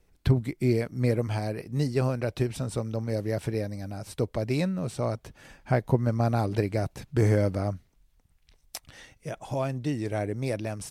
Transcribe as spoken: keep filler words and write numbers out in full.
tog med de här niohundratusen som de övriga föreningarna stoppade in och sa att här kommer man aldrig att behöva ha en dyrare medlems